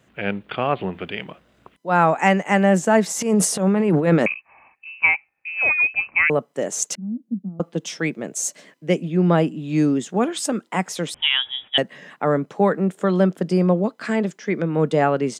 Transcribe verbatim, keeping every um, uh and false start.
and cause lymphedema. Wow. And, and as I've seen so many women develop this, about the treatments that you might use, what are some exercises that are important for lymphedema? What kind of treatment modalities